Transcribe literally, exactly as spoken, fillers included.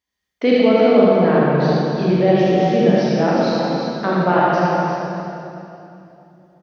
Té quatre balconades i diversos finestrals amb bats.